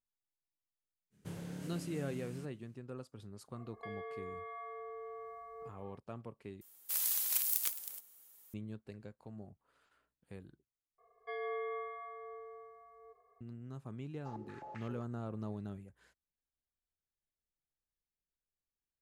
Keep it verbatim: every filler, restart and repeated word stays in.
No, sí, y a veces ahí yo entiendo a las personas cuando como que abortan porque el niño tenga como el, una familia donde no le van a dar una buena vida.